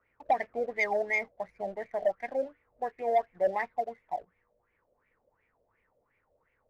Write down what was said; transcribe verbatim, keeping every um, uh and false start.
a partir de una estación de ferrocarril de ciudad de Lázaro Cárdenas.